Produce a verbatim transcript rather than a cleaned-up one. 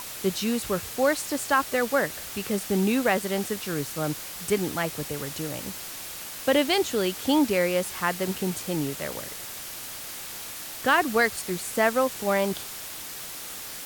The Jews were forced to stop their work because the new residents of Jerusalem didn't like what they were doing. But eventually, King Darius had them continue their work. God works through several foreign